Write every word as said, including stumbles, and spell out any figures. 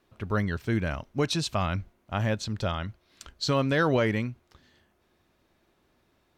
to bring your food out, which is fine. I had some time. So I'm there waiting.